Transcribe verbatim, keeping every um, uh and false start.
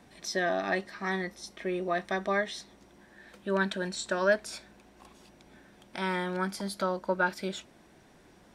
It's a icon. It's three Wi-Fi bars. You want to install it, and once installed, go back to your